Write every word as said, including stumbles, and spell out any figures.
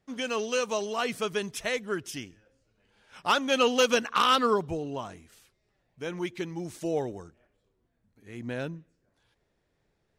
I'm going to live a life of integrity. I'm going to live an honorable life. Then we can move forward. Amen.